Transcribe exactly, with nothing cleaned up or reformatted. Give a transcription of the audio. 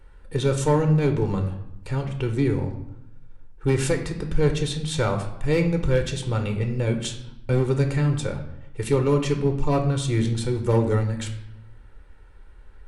is a foreign nobleman, Count de Ville, who effected the purchase himself, paying the purchase money in notes over the counter, if your lordship will pardon us using so vulgar an expression.